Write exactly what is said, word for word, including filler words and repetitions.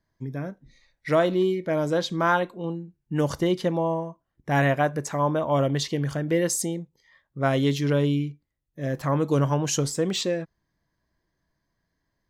میدن. رایلی به نظرش مرگ اون نقطه‌ای که ما در حقیقت به تمام آرامش که میخوایم برسیم و یه جورایی تمام گناهامون شسته میشه.